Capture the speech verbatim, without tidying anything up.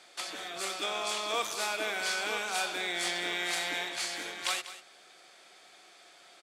دختر علی